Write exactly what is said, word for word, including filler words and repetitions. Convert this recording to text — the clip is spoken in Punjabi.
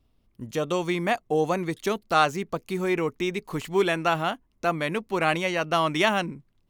ਜਦੋਂ ਵੀ ਮੈਂ ਓਵਨ ਵਿੱਚੋਂ ਤਾਜ਼ੀ ਪੱਕੀ ਹੋਈ ਰੋਟੀ ਦੀ ਖੁਸ਼ਬੂ ਲੈਂਦਾ ਹਾਂ ਤਾਂ ਮੈਨੂੰ ਪੁਰਾਣੀਆਂ ਯਾਦਾਂ ਆਉਂਦੀਆਂ ਹਨ।